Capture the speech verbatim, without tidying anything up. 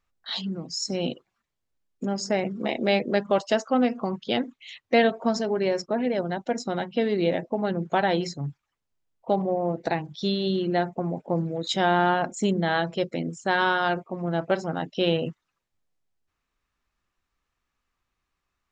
Ay, no sé, no sé, me, me, me corchas con el con quién, pero con seguridad escogería una persona que viviera como en un paraíso, como tranquila, como con mucha, sin nada que pensar, como una persona que,